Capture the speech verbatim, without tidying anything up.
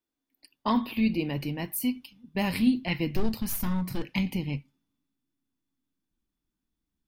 En plus des mathématiques, Bari avait d'autres centres intérêts.